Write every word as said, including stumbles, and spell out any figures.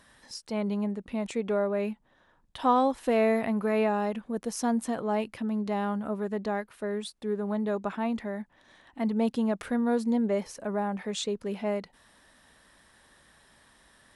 standing in the pantry doorway, tall, fair, and gray-eyed, with the sunset light coming down over the dark firs through the window behind her and making a primrose nimbus around her shapely head.